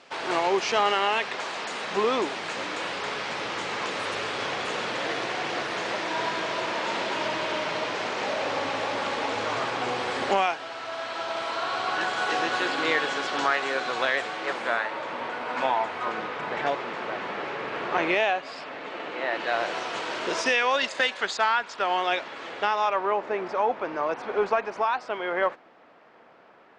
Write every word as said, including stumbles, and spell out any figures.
An oceanic blue. What? Is, is it just me, or does this remind you of the Larry the Cable Guy mall from the health inspection? I guess. Yeah, it does. Let's see, all these fake facades though, and like not a lot of real things open though. It's, it was like this last time we were here.